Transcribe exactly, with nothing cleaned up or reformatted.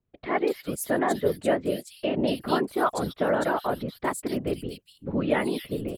ଏଠାରେ ସୂଚନା ଯୋଗ୍ୟ ଯେ ଏନେ ଘଞ୍ଚ ଅଞ୍ଚଳର ଅଧିଷ୍ଠାତ୍ରୀ ଦେବୀ ଭୂୟାଣୀ ଥିଲେ।